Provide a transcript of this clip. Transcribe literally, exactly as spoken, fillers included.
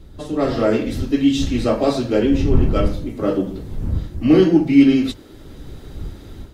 Урожай и стратегические запасы горючего, лекарств и продуктов. Мы убили их.